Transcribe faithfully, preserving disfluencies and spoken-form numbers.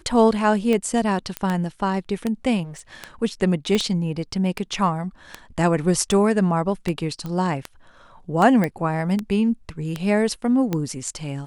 told how he had set out to find the five different things which the magician needed to make a charm that would restore the marble figures to life, one requirement being three hairs from a Woozy's tail.